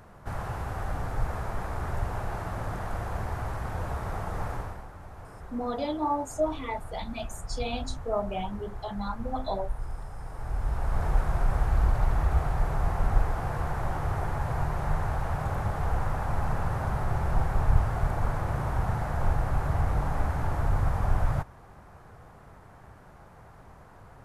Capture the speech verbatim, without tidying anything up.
Model also has an exchange program with a number of